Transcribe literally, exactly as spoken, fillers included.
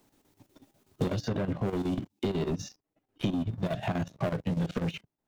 Blessed and holy is he that hath part in the first